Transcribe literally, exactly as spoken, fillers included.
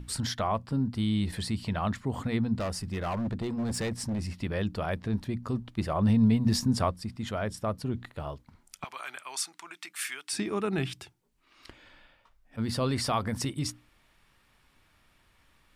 Staaten, die für sich in Anspruch nehmen, dass sie die Rahmenbedingungen setzen, wie sich die Welt weiterentwickelt. Bis anhin mindestens hat sich die Schweiz da zurückgehalten. Aber eine Außenpolitik führt sie oder nicht? Ja, wie soll ich sagen, sie ist